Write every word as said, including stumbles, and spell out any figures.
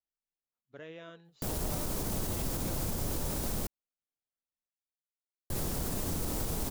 Brian Star.